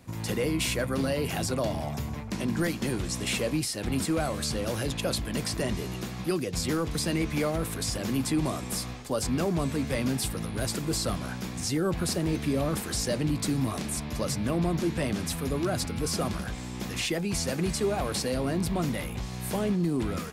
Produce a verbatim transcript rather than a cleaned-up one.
Today, Chevrolet has it all. And great news, the Chevy seventy-two hour sale has just been extended. You'll get zero percent A P R for seventy-two months, plus no monthly payments for the rest of the summer. zero percent A P R for seventy-two months, plus no monthly payments for the rest of the summer. The Chevy seventy-two hour sale ends Monday. Find new roads.